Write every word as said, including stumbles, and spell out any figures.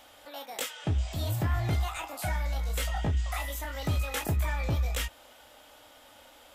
nigga. He is strong nigga, I control niggas. I be so religious.